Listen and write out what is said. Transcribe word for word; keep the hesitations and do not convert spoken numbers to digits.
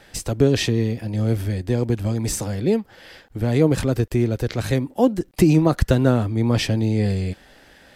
הסתבר שאני אוהב די הרבה דברים ישראלים, והיום החלטתי לתת לכם עוד טעימה קטנה ממה שאני